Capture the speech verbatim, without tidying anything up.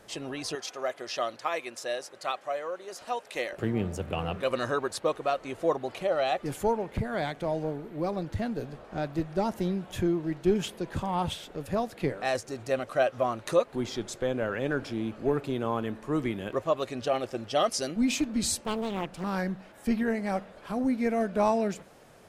Research Director Sean Teigen says the top priority is health care. Premiums have gone up. Governor Herbert spoke about the Affordable Care Act. The Affordable Care Act, although well-intended, uh, did nothing to reduce the costs of health care. As did Democrat Vaughn Cook. We should spend our energy working on improving it. Republican Jonathan Johnson. We should be spending our time figuring out how we get our dollars